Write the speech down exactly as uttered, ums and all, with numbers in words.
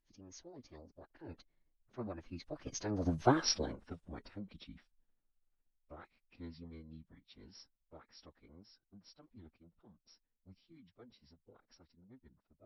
fitting swallowtail's black coat from one of whose pockets dangled a vast length of white handkerchief. Black kerseymere knee breeches, black stockings, and stumpy-looking pumps with huge bunches of black satin ribbon for